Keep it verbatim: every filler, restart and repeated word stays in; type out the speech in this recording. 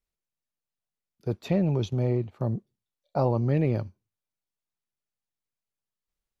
The tin was made from aluminium.